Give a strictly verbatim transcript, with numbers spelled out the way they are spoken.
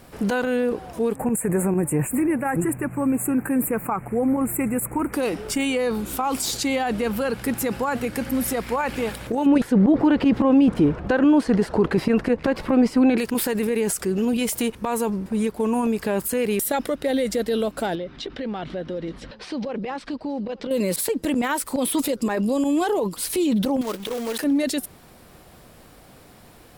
Dar oricum se dezamăgește. Bine, dar aceste promisiuni când se fac, omul se descurcă ce e fals și ce e adevăr, cât se poate, cât nu se poate. Omul se bucură că îi promite, dar nu se descurcă, fiindcă toate promisiunile nu se adeveresc, nu este baza economică a țării. Se apropie alegerile locale. Ce primar vă doriți? Să vorbească cu bătrânii, să-i primească un suflet mai bun, mă rog, să fie drumuri, drumuri. Când mergeți